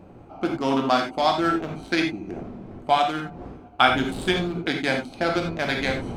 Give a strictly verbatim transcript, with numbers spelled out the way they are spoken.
up and go to my father and say to him, Father, I have sinned against heaven and against